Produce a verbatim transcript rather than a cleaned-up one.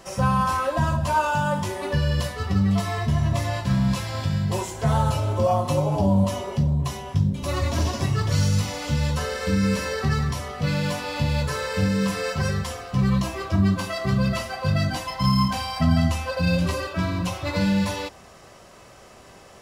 A la calle buscando amor.